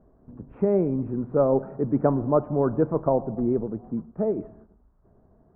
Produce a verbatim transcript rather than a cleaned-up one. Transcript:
to change, and so it becomes much more difficult to be able to keep pace.